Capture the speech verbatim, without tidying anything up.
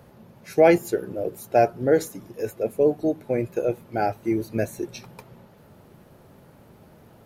Schweitzer notes that mercy is the focal point of Matthew's message.